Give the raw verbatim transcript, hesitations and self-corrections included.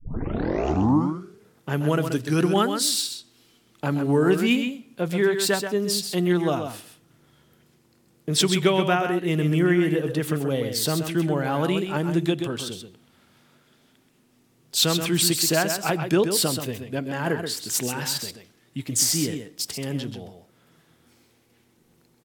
I'm one of the good ones. I'm worthy of your acceptance and your love. And so we go about it in a myriad of different ways. Some through morality, I'm the good person. Some through success, I built something that matters, that's lasting. You can see it, it's tangible.